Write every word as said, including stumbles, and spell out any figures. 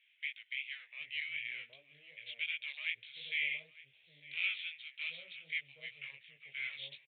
me to be here among you, and it's been a delight to see dozens and dozens of people we've known from the past